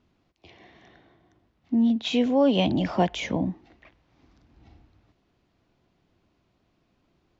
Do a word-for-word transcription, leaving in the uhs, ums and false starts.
Ничего я не хочу.